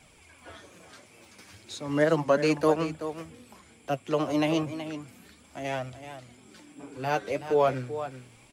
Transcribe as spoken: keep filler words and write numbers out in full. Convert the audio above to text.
So meron pa ditong tatlong inahin. Ayan. Lahat F one.